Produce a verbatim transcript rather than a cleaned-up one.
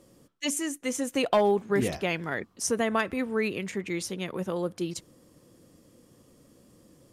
This is this is the old Rift yeah. game mode, so they might be reintroducing it with all of D two.